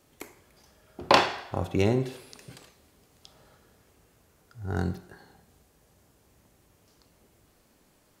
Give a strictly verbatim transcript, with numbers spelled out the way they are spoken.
off the end, and